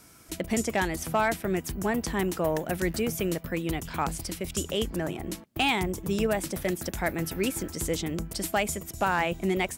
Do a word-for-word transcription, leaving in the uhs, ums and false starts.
The Pentagon is far from its one-time goal of reducing the per-unit cost to fifty-eight million dollars, and the U S Defense Department's recent decision to slice its pie in the next